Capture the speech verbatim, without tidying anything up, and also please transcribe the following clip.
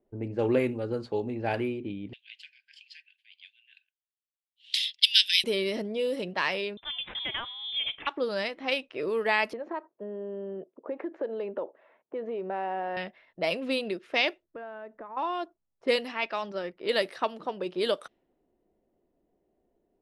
Mình giàu lên và dân số mình già đi thì lúc đấy chắc là các chính sách nó phải nhiều hơn nữa. Nhưng mà vậy thì hình như hiện tại ắp luôn rồi ấy, thấy, kiểu, ra chính sách, ừm, khuyến khích sinh liên tục, cái gì mà đảng viên được phép, ơ, có trên hai con rồi, ý là không không bị kỷ luật.